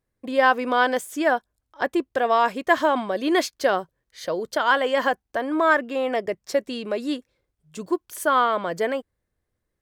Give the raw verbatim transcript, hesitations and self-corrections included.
इण्डियाविमानस्य अतिप्रवाहितः मलिनश्च शौचालयः तन्मार्गेण गच्छति मयि जुगुप्साम् अजनयत्।